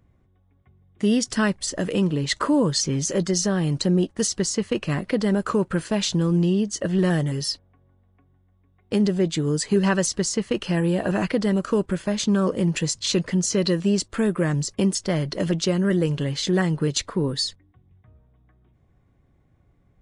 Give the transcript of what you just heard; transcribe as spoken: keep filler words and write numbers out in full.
These types of English courses are designed to meet the specific academic or professional needs of learners. Individuals who have a specific area of academic or professional interest should consider these programs instead of a general English language course.